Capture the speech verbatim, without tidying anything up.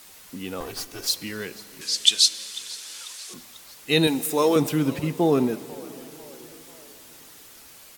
you know, it's the Spirit is just in and flowing through the people, and it